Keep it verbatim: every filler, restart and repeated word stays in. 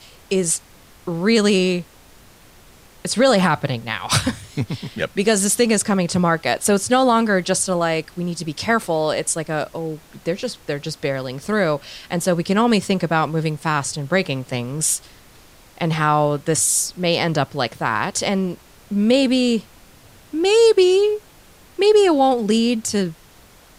is really, it's really happening now. Yep. Because this thing is coming to market. So it's no longer just a like, we need to be careful. It's like a, oh, they're just, they're just barreling through. And so we can only think about moving fast and breaking things and how this may end up like that. And maybe, maybe, maybe it won't lead to